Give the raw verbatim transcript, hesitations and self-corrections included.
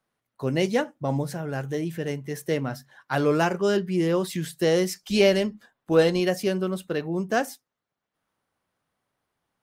Con ella vamos a hablar de diferentes temas. A lo largo del video, si ustedes quieren, pueden ir haciéndonos preguntas